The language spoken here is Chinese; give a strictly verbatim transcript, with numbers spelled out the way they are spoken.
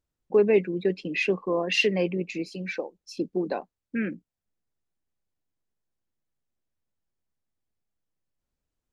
龟背竹就挺适合室内绿植新手起步的。嗯。